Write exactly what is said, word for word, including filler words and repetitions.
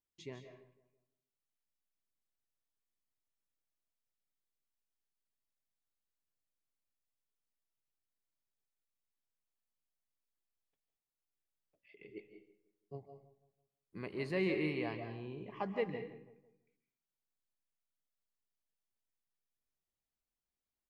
يعني. م- زي ايه يعني؟ حدد لي.